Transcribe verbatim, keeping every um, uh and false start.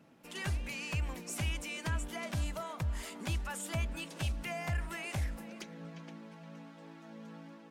Любимым среди нас для него ни последних, ни первых.